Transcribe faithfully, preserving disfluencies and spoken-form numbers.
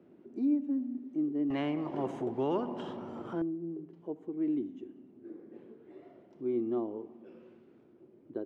even in the name of God and of religion. We know that